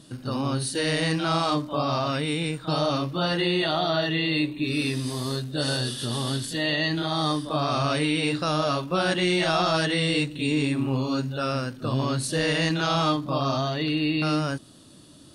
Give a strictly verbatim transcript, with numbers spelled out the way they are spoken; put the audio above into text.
तो से ना पाई खबर यार की, मुद्दतों से ना पाई खबर यार की, मुद्दतों से ना पाई।